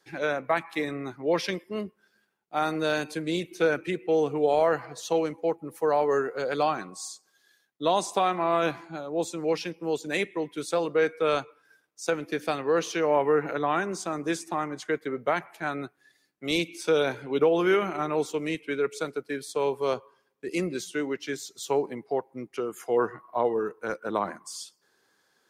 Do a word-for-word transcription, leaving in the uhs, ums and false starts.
uh, back in Washington and uh, to meet uh, people who are so important for our uh, alliance. Last time I uh, was in Washington was in April to celebrate the seventieth anniversary of our alliance, and this time it's great to be back and meet uh, with all of you and also meet with representatives of uh, the industry, which is so important uh, for our uh, alliance.